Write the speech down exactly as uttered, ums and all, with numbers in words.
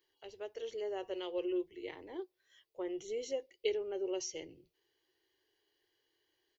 Es va traslladar de nou a Ljubljana quan Žižek era un adolescent.